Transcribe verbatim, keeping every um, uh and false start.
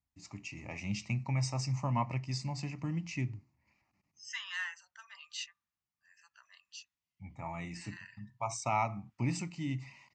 discutir. A gente tem que começar a se informar para que isso não seja permitido. Sim, é, exatamente. Exatamente. Então é isso que tem que passar. Por isso que